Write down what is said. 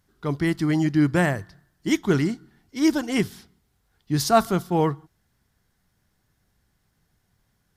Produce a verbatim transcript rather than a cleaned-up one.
compared to when you do bad. Equally, even if you suffer for